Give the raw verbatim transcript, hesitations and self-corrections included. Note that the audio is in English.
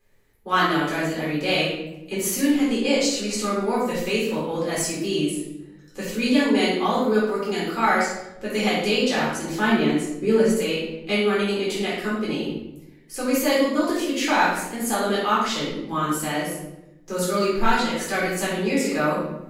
Juan now drives it every day, and soon had the itch to restore more of the faithful old S U Vs. The three young men all grew up working on cars, but they had day jobs in finance, real estate, and running an internet company. So we said we'll build a few trucks and sell them at auction, Juan says. Those early projects started seven years ago,